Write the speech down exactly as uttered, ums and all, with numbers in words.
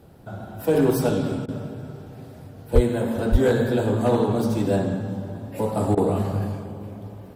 فليصلي فإن قد جعلت له الأرض مسجدا وطهورا.